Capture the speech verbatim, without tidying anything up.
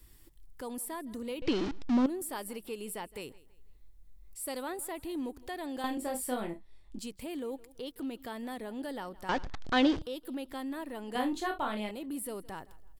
कंसात धुलेटी म्हणून साजरी केली जाते. सर्वांसाठी मुक्त रंगांचा सण जिथे लोक एकमेकांना रंग लावतात आणि एकमेकांना रंगांच्या पाण्याने भिजवतात.